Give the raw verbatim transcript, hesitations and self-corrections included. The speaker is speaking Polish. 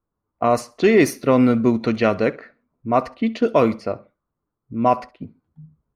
A z czyjej strony był to dziadek? Matki czy ojca? Matki.